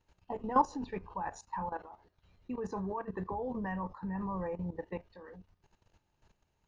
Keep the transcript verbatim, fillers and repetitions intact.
At Nelson's request, however, he was awarded the gold medal commemorating the victory.